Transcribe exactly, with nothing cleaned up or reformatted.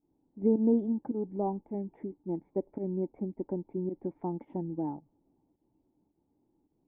They may include long-term treatments that permit him to continue to function well.